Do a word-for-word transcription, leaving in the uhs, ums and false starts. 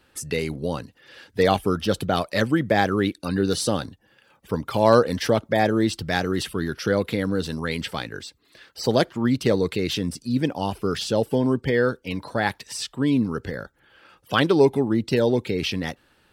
day one. They offer just about every battery under the sun, from car and truck batteries to batteries for your trail cameras and rangefinders. Select retail locations even offer cell phone repair and cracked screen repair. Find a local retail location at